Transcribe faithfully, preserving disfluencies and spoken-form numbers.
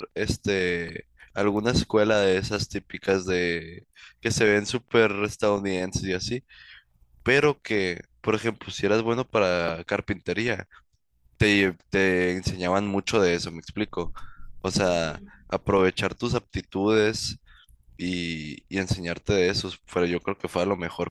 este, alguna escuela de esas típicas de que se ven súper estadounidenses y así, pero que, por ejemplo, si eras bueno para carpintería, te, te enseñaban mucho de eso, me explico. O sea, aprovechar tus aptitudes y, y enseñarte de eso, pero yo creo que fue a lo mejor.